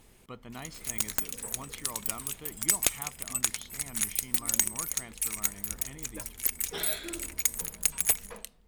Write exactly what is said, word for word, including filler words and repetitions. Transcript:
But the nice thing is that once you're all done with it, you don't have to understand machine learning or transfer learning or any of these.